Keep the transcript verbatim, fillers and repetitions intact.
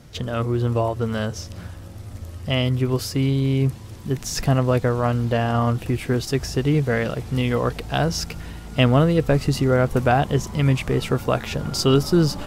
to know who's involved in this. And you will see it's kind of like a rundown futuristic city, very like New York-esque. And one of the effects you see right off the bat is image-based reflection. So this is